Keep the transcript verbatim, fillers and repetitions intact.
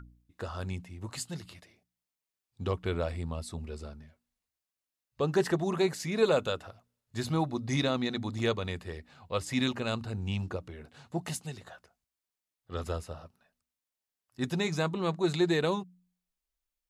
کہانی تھی، وہ کس نے لکھی تھی؟ ڈاکٹر راہی معصوم رضا نے۔ پنکج کپور کا ایک سیریل آتا تھا جس میں وہ بدھی رام یعنی بدھیا بنے تھے اور سیریل کا نام تھا نیم کا پیڑ، وہ کس نے لکھا تھا؟ رضا صاحب نے۔ اتنے ایگزامپل میں آپ کو اس لیے دے رہا ہوں